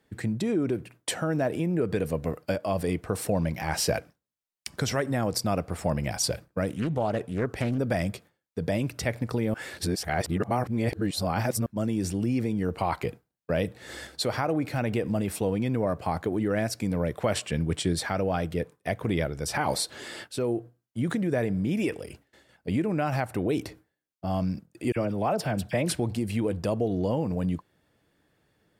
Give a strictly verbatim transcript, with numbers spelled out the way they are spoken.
you can do to turn that into a bit of a, of a performing asset. Because right now it's not a performing asset, right? You bought it, you're paying the bank. The bank technically owns this guy. So money is leaving your pocket, right? So how do we kind of get money flowing into our pocket? Well, you're asking the right question, which is how do I get equity out of this house? So you can do that immediately. You do not have to wait. Um, you know, and a lot of times banks will give you a double loan when you